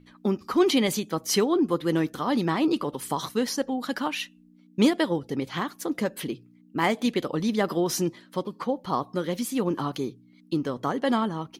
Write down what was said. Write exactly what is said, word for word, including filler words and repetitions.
Und kommst du in eine Situation, wo du eine neutrale Meinung oder Fachwissen brauchen kannst? Wir beraten mit Herz und Köpfli. Melde dich bei der Olivia Grossen von der Co-Partner Revision A G in der Dalbenanlage